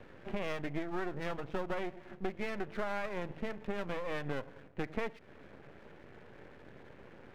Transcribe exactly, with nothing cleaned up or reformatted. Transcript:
can to get rid of him. And so they began to try and tempt him and uh, to catch